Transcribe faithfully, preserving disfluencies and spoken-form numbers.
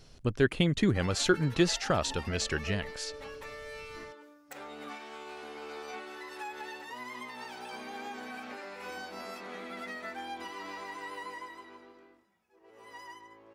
but there came to him a certain distrust of Mister Jenks.